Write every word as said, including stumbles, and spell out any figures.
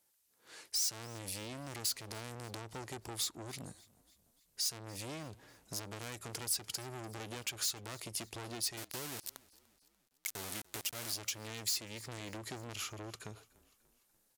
Саме він розкидає недопалки повз урни. Саме він забирає контрацептиви у бродячих собак, і ті плодяться і толять. Чоловік-печаль зачиняє всі вікна і люки в маршрутках.